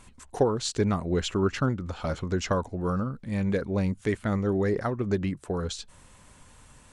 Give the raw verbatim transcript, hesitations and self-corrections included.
of course, did not wish to return to the hut of their charcoal burner, and at length they found their way out of the deep forest.